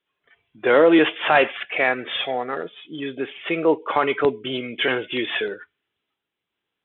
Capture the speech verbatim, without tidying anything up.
The earliest side-scan sonars used a single conical beam transducer.